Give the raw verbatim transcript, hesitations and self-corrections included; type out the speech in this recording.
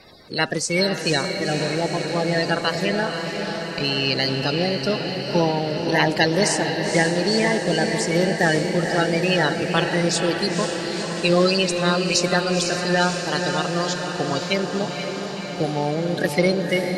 La presidencia de la Autoridad Portuaria de Cartagena y el Ayuntamiento, con la alcaldesa de Almería y con la presidenta del puerto de Almería y parte de su equipo, que hoy están visitando nuestra ciudad para tomarnos como ejemplo, como un referente